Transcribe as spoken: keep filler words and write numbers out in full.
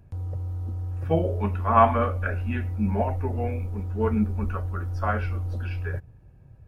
Vaux und Rame erhielten Morddrohungen und wurden unter Polizeischutz gestellt.